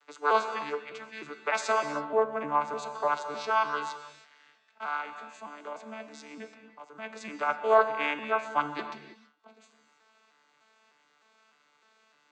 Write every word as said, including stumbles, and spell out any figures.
as well as video interviews with best-selling and award-winning authors across the genres. Uh, you can find Author Magazine at author magazine dot org, and we are funded